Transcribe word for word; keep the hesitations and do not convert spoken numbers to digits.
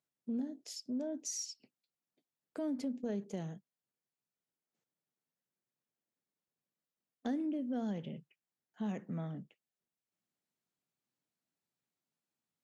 Let's let's contemplate that. Undivided heart mind.